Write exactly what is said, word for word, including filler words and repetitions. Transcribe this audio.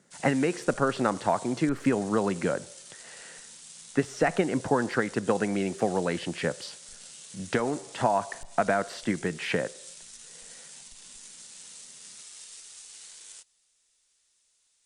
and it makes the person I'm talking to feel really good. The second important trait to building meaningful relationships: don't talk about stupid shit.